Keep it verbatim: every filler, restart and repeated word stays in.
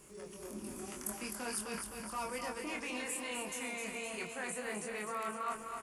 Because we've, we've got rid of it. You've been listening to the President of Iran,